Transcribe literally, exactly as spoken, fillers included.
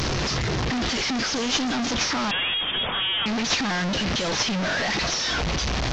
At the conclusion of the trial, he returned a guilty verdict.